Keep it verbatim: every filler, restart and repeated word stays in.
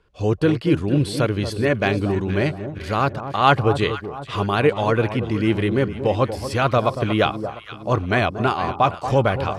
Hotel کی room service نے بنگلورو میں رات آٹھ بجے ہمارے آرڈر کی ڈیلیوری میں بہت زیادہ وقت لیا اور میں اپنا آپا کھو بیٹھا۔